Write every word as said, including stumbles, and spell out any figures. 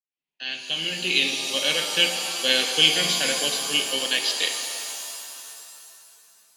and community inns were erected where pilgrims had a possible overnight stay.